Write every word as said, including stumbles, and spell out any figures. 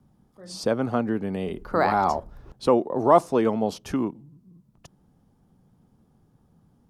seven hundred eight. Correct. Wow. So roughly almost two.